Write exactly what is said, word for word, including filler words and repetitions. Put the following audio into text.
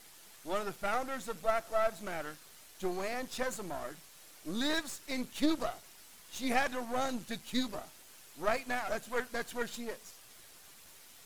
one of the founders of Black Lives Matter, Joanne Chesimard, lives in Cuba. She had to run to Cuba right now. That's where, that's where she is.